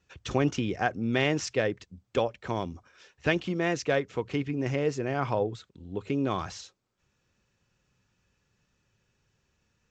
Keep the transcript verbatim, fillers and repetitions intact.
twenty at manscaped dot com. Thank you, Manscaped, for keeping the hairs in our holes looking nice.